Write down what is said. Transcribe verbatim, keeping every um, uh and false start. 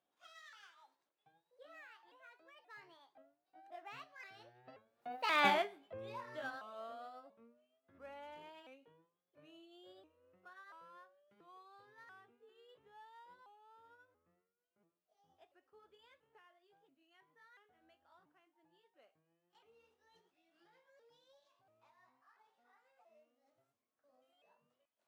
Says do, re, mi, fa, sol, la, si, do. It's a cool dance pad that you can dance on and make all kinds of music. If you're going to remember me, and all I kind of is this cool stuff.